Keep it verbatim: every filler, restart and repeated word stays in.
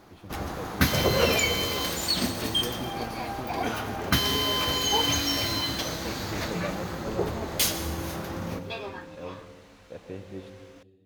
É perfeito.